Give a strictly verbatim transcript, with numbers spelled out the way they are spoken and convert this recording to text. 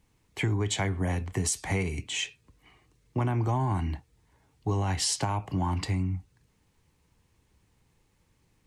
through which I read this page. When I'm gone, will I stop wanting?